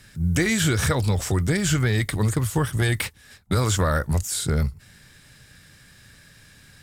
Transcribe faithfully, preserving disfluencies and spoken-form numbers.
Deze geldt nog voor deze week, want ik heb vorige week weliswaar wat... Uh,